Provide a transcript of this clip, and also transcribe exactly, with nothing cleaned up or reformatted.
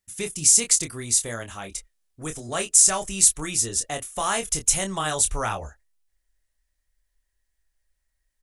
fifty-six degrees Fahrenheit, with light southeast breezes at five to ten miles per hour.